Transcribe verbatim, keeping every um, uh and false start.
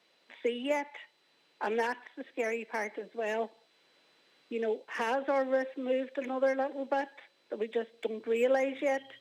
see yet. And that's the scary part as well. You know, has our risk moved another little bit that we just don't realise yet?